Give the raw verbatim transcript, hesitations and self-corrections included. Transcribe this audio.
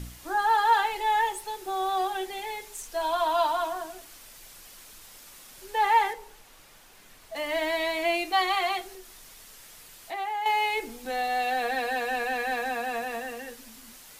bright as the morning star. Amen, amen, amen.